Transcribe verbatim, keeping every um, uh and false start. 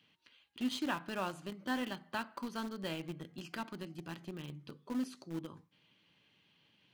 Riuscirà però a sventare l'attacco usando David, il capo del dipartimento, come scudo.